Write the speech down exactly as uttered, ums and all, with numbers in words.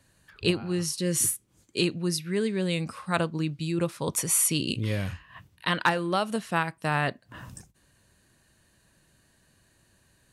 It wow. was just, it was really, really incredibly beautiful to see. Yeah. And I love the fact that